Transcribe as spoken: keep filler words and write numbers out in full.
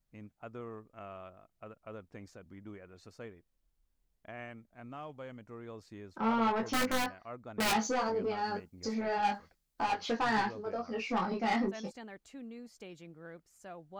in other uh, other, other things that we do as a society. And and now biomaterials is 啊，我听说马来西亚那边就是呃吃饭啊什么都很爽，就感觉很甜。